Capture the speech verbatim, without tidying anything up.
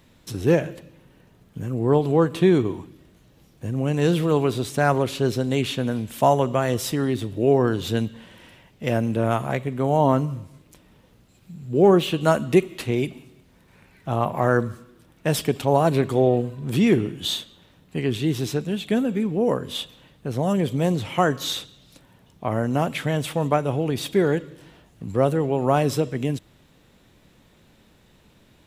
This is it. And then World War Two. Then when Israel was established as a nation and followed by a series of wars, and and uh, I could go on. Wars should not dictate uh, our eschatological views, because Jesus said there's going to be wars. As long as men's hearts are not transformed by the Holy Spirit, a brother will rise up against